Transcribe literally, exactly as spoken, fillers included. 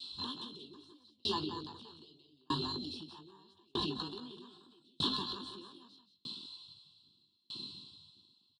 cinco de enero,